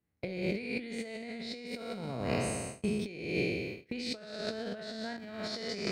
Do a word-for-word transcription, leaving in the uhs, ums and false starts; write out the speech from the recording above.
Eğri bir senin şişi olmaz. iki. Fiş başlığı başından yavaşça çekildi.